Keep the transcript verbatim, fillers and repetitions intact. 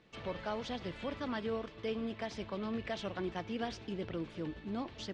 Por causas de fuerza mayor, técnicas, económicas, organizativas y de producción. No se